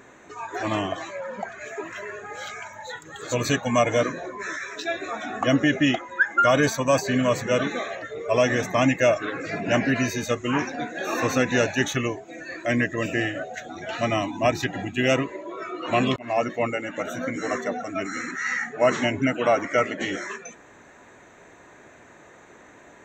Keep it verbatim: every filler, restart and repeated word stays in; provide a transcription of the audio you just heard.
మన తులసి కుమార్ గారు, ఎంపీపీ కార్య సుధా శ్రీనివాస్ గారు, అలాగే స్థానిక ఎంపీటీసీ సభ్యులు, సొసైటీ అధ్యక్షులు అయినటువంటి మన మారిశెట్టి బుజ్జి గారు మండలం ఆదుకోండి అనే పరిస్థితిని కూడా చెప్పడం జరిగింది. వాటిని వెంటనే కూడా అధికారులకి